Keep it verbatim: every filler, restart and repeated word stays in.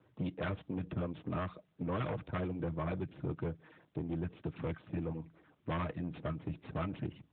die ersten Midterms nach Neuaufteilung der Wahlbezirke, denn die letzte Volkszählung war in zwanzig zwanzig.